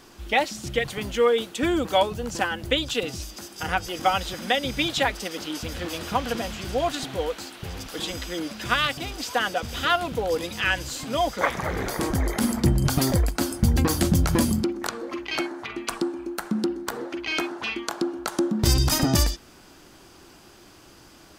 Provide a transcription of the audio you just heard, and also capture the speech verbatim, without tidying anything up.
Guests get to enjoy two golden sand beaches and have the advantage of many beach activities, including complimentary water sports, which include kayaking, stand-up paddleboarding and snorkeling.